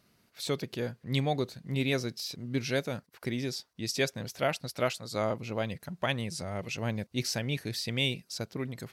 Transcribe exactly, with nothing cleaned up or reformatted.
все-таки не могут не резать бюджета в кризис. Естественно, им страшно. Страшно за выживание компаний, за выживание их самих, их семей, сотрудников.